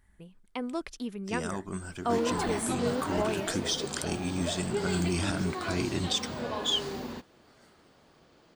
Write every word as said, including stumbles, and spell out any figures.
and looked even younger. The album had originally been recorded acoustically using only hand-played instruments.